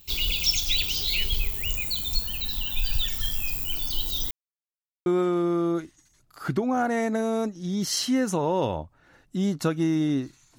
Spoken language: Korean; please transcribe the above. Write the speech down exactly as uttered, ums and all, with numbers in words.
그, 그동안에는 이 시에서 이 저기